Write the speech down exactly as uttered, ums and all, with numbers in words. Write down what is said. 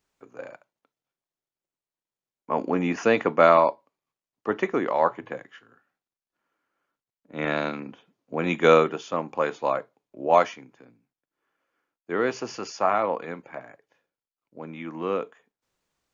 of that. But when you think about particularly architecture, and when you go to some place like Washington, there is a societal impact when you look